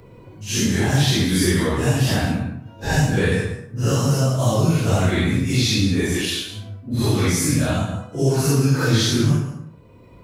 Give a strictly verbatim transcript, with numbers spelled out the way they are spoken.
Çünkü her şey düzeliyor derken pembe daha da ağır darbenin eşiğindedir. Dolayısıyla ortalığı karıştırmak